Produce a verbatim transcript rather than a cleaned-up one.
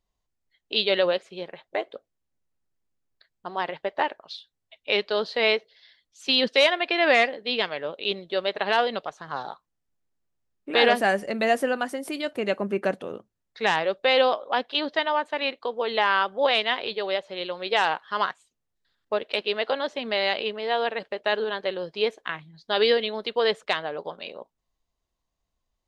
Y yo le voy a exigir respeto. Vamos a respetarnos. Entonces, si usted ya no me quiere ver, dígamelo. Y yo me traslado y no pasa nada. Claro, pero, o sea, en vez de hacerlo más sencillo, quería complicar todo. Claro, pero aquí usted no va a salir como la buena y yo voy a salir la humillada. Jamás. Porque aquí me conocen y me, y me he dado a respetar durante los diez años. No ha habido ningún tipo de escándalo conmigo.